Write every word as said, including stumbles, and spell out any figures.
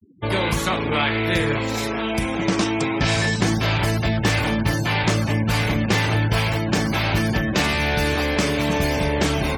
Goes something like this.